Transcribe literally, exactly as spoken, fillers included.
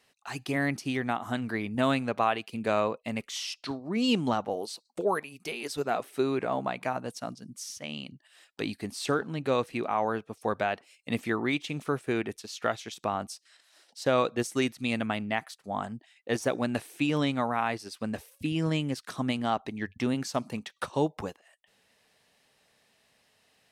I guarantee you're not hungry, knowing the body can go in extreme levels, forty days without food. Oh my God, that sounds insane. But you can certainly go a few hours before bed. And if you're reaching for food, it's a stress response. So this leads me into my next one, is that when the feeling arises, when the feeling is coming up and you're doing something to cope with it,